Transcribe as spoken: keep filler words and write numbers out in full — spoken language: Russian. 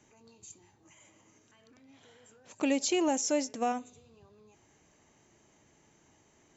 включи лосось два